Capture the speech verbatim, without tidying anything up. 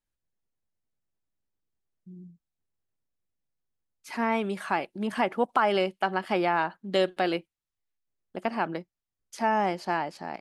อืมใช่มีขายมีขายทั่วไปเลยตามร้านขายยาเดินไปเลยแล้วก็ถามเลยใช่ใช่ใช่